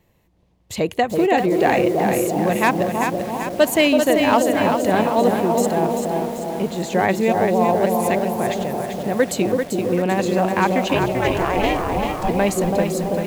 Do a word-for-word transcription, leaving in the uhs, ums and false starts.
take that food out of your diet. diet. What happens? What happens? Let's say you Let's said, Allison, I've done all the food stuff. It just drives me up a wall. What's the second question? Number two, Number two we want to ask yourself, after changing my diet, did my symptoms